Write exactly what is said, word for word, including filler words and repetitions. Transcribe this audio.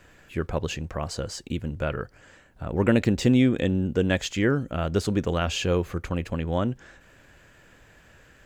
your publishing process even better. Uh, we're going to continue in the next year. Uh, this will be the last show for twenty twenty-one.